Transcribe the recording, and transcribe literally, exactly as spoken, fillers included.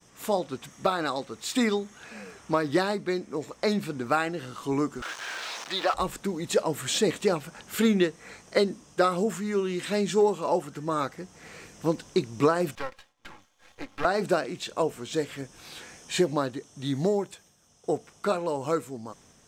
valt het bijna altijd stil. Maar jij bent nog een van de weinigen, gelukkig, die daar af en toe iets over zegt. Ja, vrienden, en daar hoeven jullie geen zorgen over te maken. Want ik blijf dat doen. Ik blijf daar iets over zeggen. Zeg maar, die, die moord op Carlo Heuvelman.